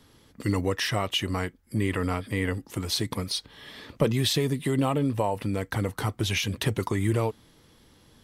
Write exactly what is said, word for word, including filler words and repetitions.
you know, what shots you might need or not need for the sequence. But you say that you're not involved in that kind of composition typically. You don't